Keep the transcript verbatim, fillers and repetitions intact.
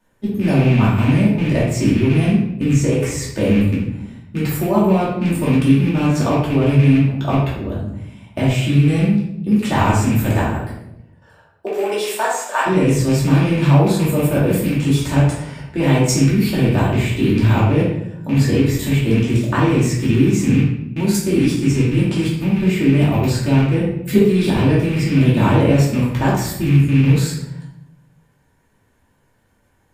Romane und Erzählungen in sechs Bänden mit Vorworten von Gegenwartsautorinnen und Autoren, erschienen im Glasen-Verlag. Obwohl ich fast alles, was Marlen Haushofer veröffentlicht hat, bereits im Bücherregal stehen habe und selbstverständlich alles gelesen, musste ich diese wirklich wunderschöne Ausgabe, für die ich allerdings im Regal erst noch Platz finden muss,